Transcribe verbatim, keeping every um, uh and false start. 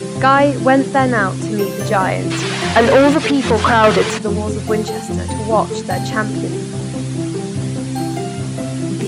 Guy went then out to meet the giant, and all the people crowded to the walls of Winchester to watch their champion.